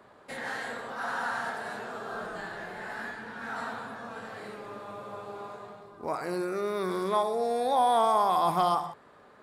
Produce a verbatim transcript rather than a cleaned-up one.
وإن الله